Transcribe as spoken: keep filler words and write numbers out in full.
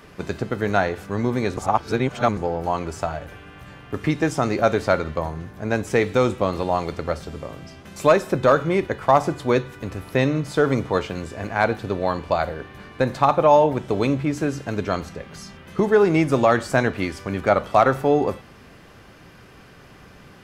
with the tip of your knife, removing as much as possible along the side. Repeat this on the other side of the bone, and then save those bones along with the rest of the bones. Slice the dark meat across its width into thin serving portions and add it to the warm platter. Then top it all with the wing pieces and the drumsticks. Who really needs a large centerpiece when you've got a platter full of